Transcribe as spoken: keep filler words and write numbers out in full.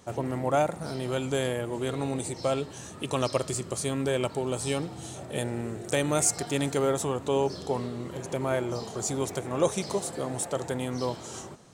A conmemorar a nivel de gobierno municipal y con la participación de la población en temas que tienen que ver sobre todo con el tema de los residuos tecnológicos, que vamos a estar teniendo